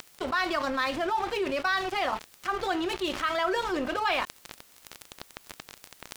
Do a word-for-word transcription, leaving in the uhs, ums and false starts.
อยู่บ้านเดียวกันไหมเชื้อโรคมันก็อยู่ในบ้านไม่ใช่หรอทำตัวอย่างนี้ไม่กี่ครั้งแล้วเรื่องอื่นก็ด้วยอ่ะ